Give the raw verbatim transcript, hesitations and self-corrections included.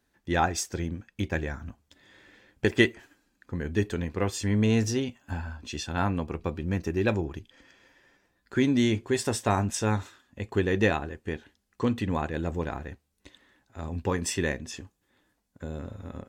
di iStream italiano, perché, come ho detto, nei prossimi mesi uh, ci saranno probabilmente dei lavori, quindi questa stanza è quella ideale per continuare a lavorare uh, un po' in silenzio. Uh,